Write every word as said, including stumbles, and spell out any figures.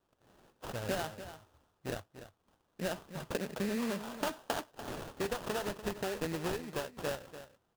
Ja, yeah, yeah, yeah. You're not the other people in the room, but uh,